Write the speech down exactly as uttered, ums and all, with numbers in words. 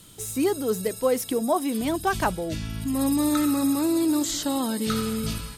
Depois que o movimento acabou. Mamãe, mamãe, não chore.